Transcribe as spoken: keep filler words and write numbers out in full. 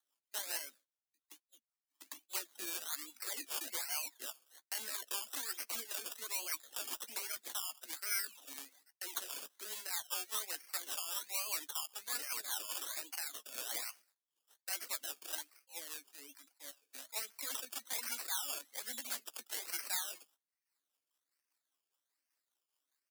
uh, with the um, grapes as well. Yeah. And then afterwards, do those little, like, some tomato top and herbs and, and just spoon that over with fresh olive oil on top of it. Yeah, that would be fantastic. Uh, yeah. That's what that's, that's always very good for. Yeah. Or, of course, a chipotle salad. Everybody eats chipotle salad.